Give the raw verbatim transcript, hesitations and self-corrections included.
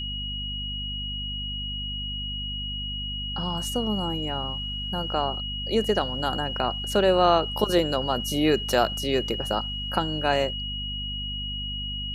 ああ、そうなんや。なんか言ってたもんな。なんかそれは個人のまあ自由っちゃ自由っていうかさ、考え